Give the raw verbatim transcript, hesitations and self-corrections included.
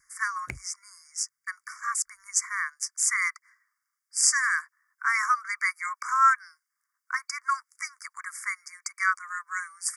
fell on his knees, and clasping his hands, said, "Sir, I humbly beg your pardon. I did not think it would offend you to gather a rose